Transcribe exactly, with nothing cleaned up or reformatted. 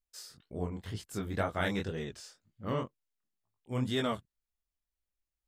und kriegt sie wieder reingedreht. Ja? Und je nach